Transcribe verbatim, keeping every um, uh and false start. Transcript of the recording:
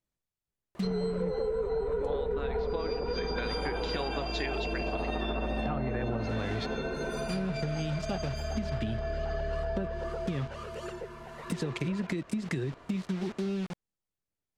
Well, the explosion thing that he could kill them too was pretty funny. Oh yeah, that was hilarious. Uh, for me, he's like a, he's a B. But, you know, it's okay. He's a good, he's good. He's, uh,